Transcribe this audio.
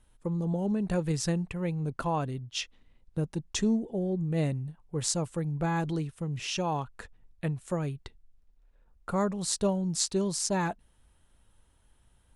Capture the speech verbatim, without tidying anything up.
from the moment of his entering the cottage that the two old men were suffering badly from shock and fright. Cardlestone still sat